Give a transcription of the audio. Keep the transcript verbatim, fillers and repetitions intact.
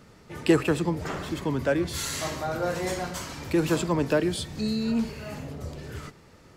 Quiero escuchar su, sus comentarios. Quiero escuchar sus comentarios y